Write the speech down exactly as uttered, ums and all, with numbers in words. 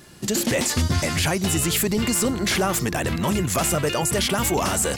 Das Bett. Entscheiden Sie sich für den gesunden Schlaf mit einem neuen Wasserbett aus der Schlafoase.